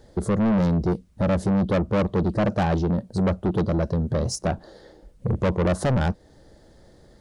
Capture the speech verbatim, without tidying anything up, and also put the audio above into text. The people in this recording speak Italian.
rifornimenti, era finito al porto di Cartagine, sbattuto dalla tempesta. Il popolo affamato